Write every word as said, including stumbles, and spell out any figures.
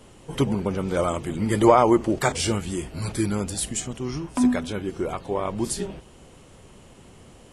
Tout le monde connaît de travail en pile. Nous avons ouais pour quatre janvier. Nous sommes en discussion toujours. C'est quatre janvier que l'accord a abouti.